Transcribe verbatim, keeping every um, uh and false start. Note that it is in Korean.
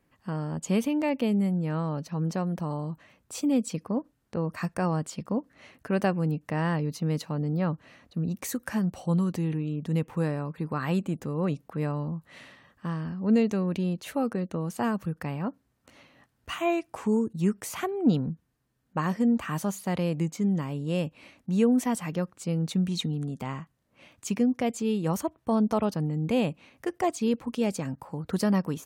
어, 제 생각에는요, 점점 더 친해지고 또 가까워지고 그러다 보니까 요즘에 저는요, 좀 익숙한 번호들이 눈에 보여요. 그리고 아이디도 있고요. 아, 오늘도 우리 추억을 또 쌓아볼까요? 팔구육삼 님, 마흔다섯 살의 늦은 나이에 미용사 자격증 준비 중입니다. 지금까지 여섯 번 떨어졌는데 끝까지 포기하지 않고 도전하고